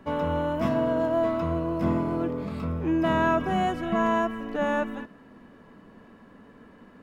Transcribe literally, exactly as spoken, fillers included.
Now there's laughter for